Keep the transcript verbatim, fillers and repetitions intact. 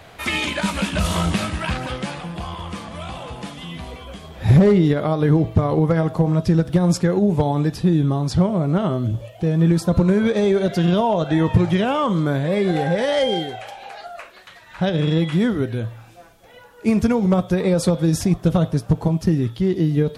Hej allihopa och välkomna till ett ganska ovanligt Humans hörna. Det ni lyssnar på nu är ju ett radioprogram. Hej, hej! Herregud. Inte nog med att det är så att vi sitter faktiskt på Kontiki i Göteborg.